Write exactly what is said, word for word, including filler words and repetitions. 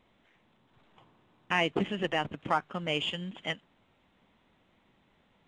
Hi, this is about the proclamations, and